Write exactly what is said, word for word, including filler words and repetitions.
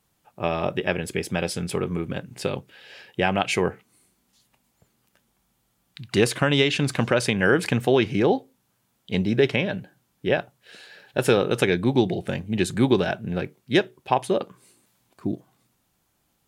uh, the evidence-based medicine sort of movement. So yeah, I'm not sure. Disc herniations compressing nerves can fully heal? Indeed they can. Yeah. That's a that's like a Googleable thing. You just Google that and you're like, yep, pops up. Cool.